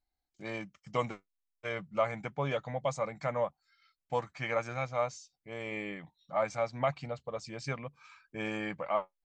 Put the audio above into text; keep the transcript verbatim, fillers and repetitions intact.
eh, donde eh, la gente podía como pasar en canoa, porque gracias a esas, eh, a esas máquinas, por así decirlo, eh,